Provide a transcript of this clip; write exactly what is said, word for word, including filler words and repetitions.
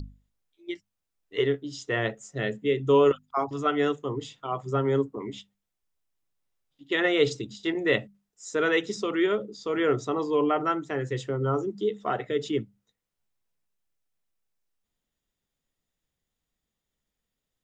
İngiliz Elif işte evet, evet. Bir doğru. Hafızam yanıltmamış. Hafızam yanıltmamış. İki öne geçtik. Şimdi sıradaki soruyu soruyorum. Sana zorlardan bir tane seçmem lazım ki farkı açayım.